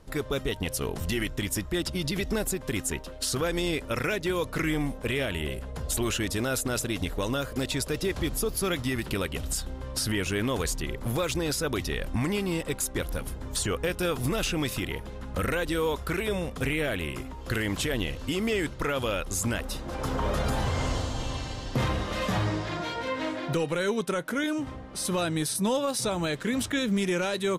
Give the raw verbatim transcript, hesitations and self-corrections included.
По пятницу в девять тридцать пять и девятнадцать тридцать. С вами Радио Крым Реалии. Слушайте нас на средних волнах на частоте пятьсот сорок девять килогерц. Свежие новости, важные события, мнения экспертов. Все это в нашем эфире. Радио Крым Реалии. Крымчане имеют право знать. Доброе утро, Крым! С вами снова самое крымское в мире радио